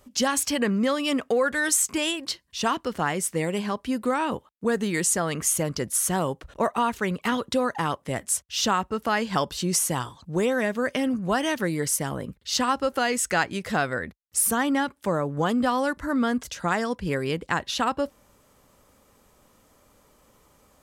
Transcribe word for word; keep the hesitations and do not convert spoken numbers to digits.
Just hit a million orders stage? Shopify's there to help you grow. Whether you're selling scented soap or offering outdoor outfits, Shopify helps you sell. Wherever and whatever you're selling, Shopify's got you covered. Sign up for a one dollar per month trial period at Shopify.